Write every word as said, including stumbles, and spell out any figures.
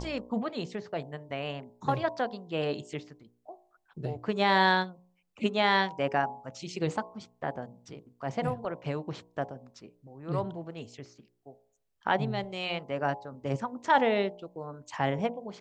가지 부분이 있을 수가 있는데 네. 커리어적인 게 있을 수도 있고 네. 뭐 그냥 그냥 내가 뭔가 지식을 쌓고 싶다든지 뭔가 새로운 네. 거를 배우고 싶다든지 뭐 이런 네. 부분이 있을 수 있고 아니면은 음. 내가 좀 내 성찰을 조금 잘 해보고 싶